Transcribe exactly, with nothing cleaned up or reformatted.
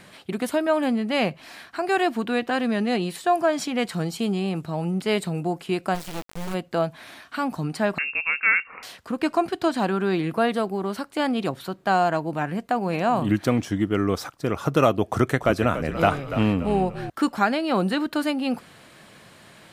이렇게 설명을 했는데 한겨레 보도에 따르면은 이 수정관실의 전신인 범죄정보기획관실에 근무했던 한 검찰 그렇게 컴퓨터 자료를 일괄적으로 삭제한 일이 없었다라고 말을 했다고 해요. 일정 주기별로 삭제를 하더라도 그렇게까지는 안 했다. 네. 음. 어, 그 관행이 언제부터 생긴